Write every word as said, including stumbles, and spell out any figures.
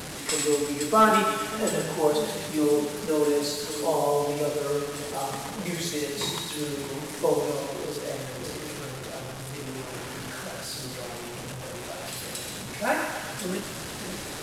go over your body, and of course you'll notice all the other um, uses through photos and different um, video cuts and drawing and all that. Okay?